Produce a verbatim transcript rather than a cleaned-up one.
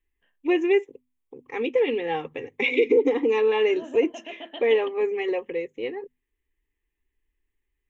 Pues ves, a mí también me daba pena agarrar el Switch, pero pues me lo ofrecieron.